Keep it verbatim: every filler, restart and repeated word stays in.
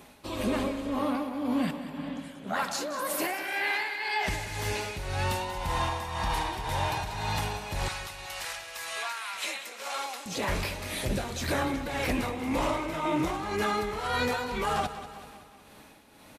What you say? Jack, don't you come back no more, no more, no more, no more.